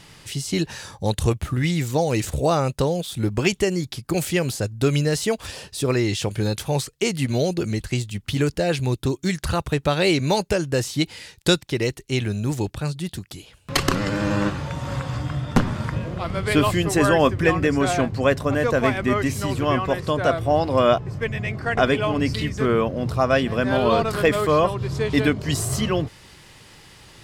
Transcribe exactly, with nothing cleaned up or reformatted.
Difficile. Entre pluie, vent et froid intense, le Britannique confirme sa domination sur les championnats de France et du monde. Maîtrise du pilotage, moto ultra préparée et mental d'acier, Todd Kellett est le nouveau prince du Touquet. Ce fut une saison pleine d'émotions. Pour être honnête, avec des décisions importantes à prendre. Avec mon équipe, on travaille vraiment très fort et depuis si longtemps.